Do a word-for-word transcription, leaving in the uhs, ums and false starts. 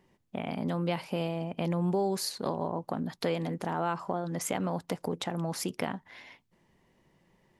en un viaje en un bus o cuando estoy en el trabajo, donde sea, me gusta escuchar música.